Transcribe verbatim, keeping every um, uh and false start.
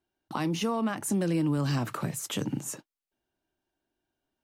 I'm sure Maximilian will have questions.